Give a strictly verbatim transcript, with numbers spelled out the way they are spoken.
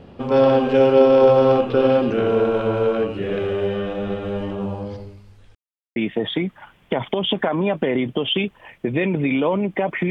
Και αυτό σε καμία περίπτωση δεν δηλώνει κάποιο